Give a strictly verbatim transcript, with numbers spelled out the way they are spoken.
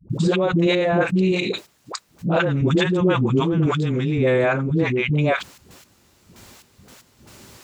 दूसरी बात ये है यार कि अरे मुझे जो मैं जो भी मुझे मिली है यार, मुझे डेटिंग ऐप